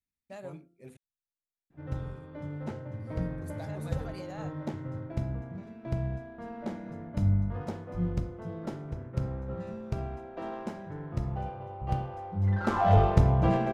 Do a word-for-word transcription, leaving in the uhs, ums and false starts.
Claro. Con el pues, O sea, hay tacos mucha hay. variedad.